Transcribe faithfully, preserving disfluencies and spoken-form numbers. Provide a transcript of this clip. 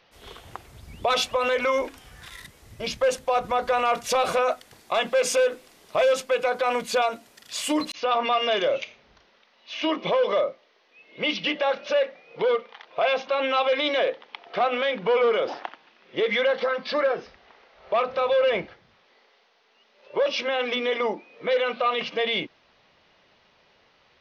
պաշտպանելու ինչպես պատմական Արցախը, այնպես էլ հայոց պետականության սուրբ սահմանները, սուրբ հողը։ Միշտ գիտակցեք, որ Հայաստանն ավելին է, քան մենք բոլորս, եւ յուրաքանչյուրս պարտավոր ենք ոչ միայն լինելու մեր ընտանիքների,